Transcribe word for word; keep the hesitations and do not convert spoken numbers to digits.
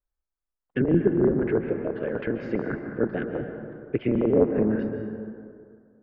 The names of Real Madrid football player turned singer, for example, became the world famous